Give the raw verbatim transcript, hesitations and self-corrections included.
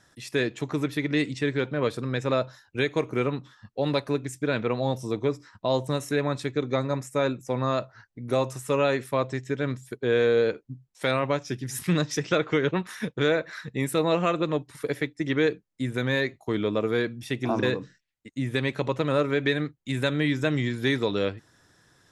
İşte çok hızlı bir şekilde içerik üretmeye başladım. Mesela rekor kırıyorum. on dakikalık bir spiral yapıyorum. on otuz dokuz. Altına Süleyman Çakır, Gangnam Style, sonra Galatasaray, Fatih Terim, e, Fenerbahçe gibisinden şeyler koyuyorum. Ve insanlar harbiden o puf efekti gibi izlemeye koyuluyorlar ve bir şekilde Anladım. izlemeyi kapatamıyorlar ve benim izlenme yüzdem yüzde yüz oluyor.